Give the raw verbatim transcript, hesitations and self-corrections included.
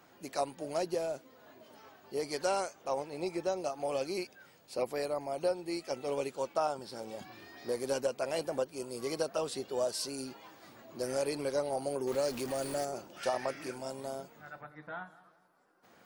di kampung aja. Ya kita tahun ini kita nggak mau lagi Safai Ramadan di kantor wali kota misalnya. Biar kita datangnya tempat ini. Jadi kita tahu situasi, dengerin mereka ngomong lurah gimana, camat gimana. Harapan kita